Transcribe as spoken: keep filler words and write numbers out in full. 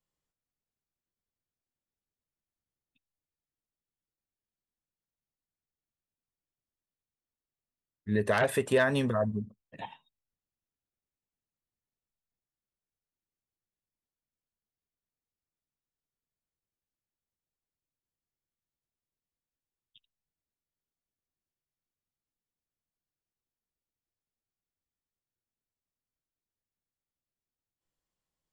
اللي اتعافت يعني بعد.